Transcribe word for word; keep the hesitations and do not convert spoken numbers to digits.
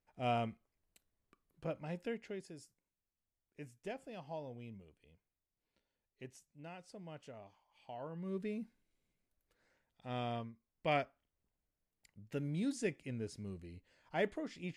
Um, but my third choice is, it's definitely a Halloween movie. It's not so much a horror movie. Um, but the music in this movie, I approach each